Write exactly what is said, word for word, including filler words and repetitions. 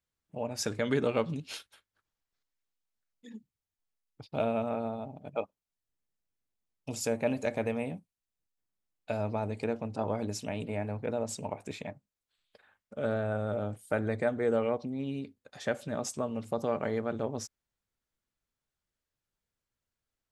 هو نفس اللي كان بيدرّبني. ف آه. بُص هي كانت أكاديمية، آآ بعد كده كنت هاروح الإسماعيلي يعني وكده، بس ما رُحتش يعني. آآ فاللي كان بيدرّبني شافني أصلًا من فترة قريّبة اللي هو بص